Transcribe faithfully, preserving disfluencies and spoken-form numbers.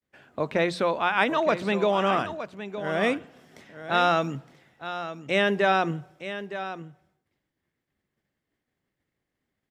Okay, so I, I know okay, what's been so going I, on. I know what's been going all right? on. All right. Um, um, and um, and um.